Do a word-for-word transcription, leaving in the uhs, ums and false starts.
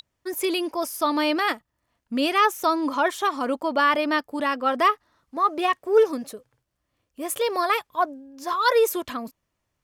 काउन्सिलिङको समयमा मेरा सङ्घर्षहरूको बारेमा कुरा गर्दा म व्याकुल हुन्छु, यसले मलाई अझ रिस उठाउँछ।